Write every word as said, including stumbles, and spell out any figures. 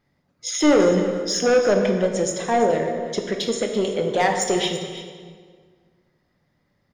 Soon, Slocum convinces Tyler to participate in gas station